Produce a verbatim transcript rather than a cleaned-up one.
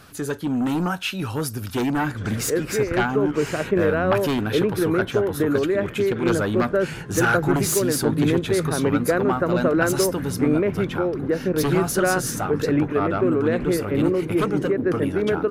Jsi zatím nejmladší host v dějinách blízkých setkání. Matěj, naše posluchače a posluchačky určitě bude zajímat zákulisí soutěže Československo má talent a zase to vezmeme od začátku. Přihlásil se sám, předpokládám, nebo někdo z rodiny. Jaký byl ten úplný začátek?